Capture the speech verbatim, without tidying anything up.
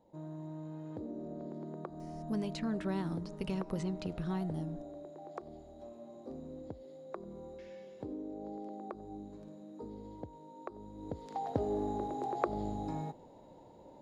When they turned round, the gap was empty behind them.